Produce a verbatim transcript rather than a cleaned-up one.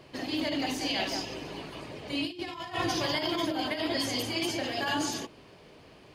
ταχύτερη εργασίας. Την ίδια ώρα που σπαλεύουμε στον καθένα τέσσερις υπερμετάδοση